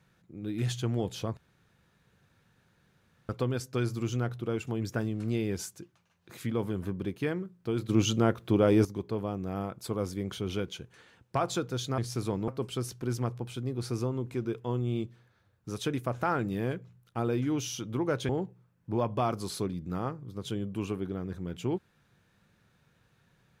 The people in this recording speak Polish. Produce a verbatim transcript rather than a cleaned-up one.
jeszcze młodsza. Natomiast to jest drużyna, która już moim zdaniem nie jest chwilowym wybrykiem. To jest drużyna, która jest gotowa na coraz większe rzeczy. Patrzę też na sezonu, to przez pryzmat poprzedniego sezonu, kiedy oni zaczęli fatalnie, ale już druga część była bardzo solidna, w znaczeniu dużo wygranych meczów.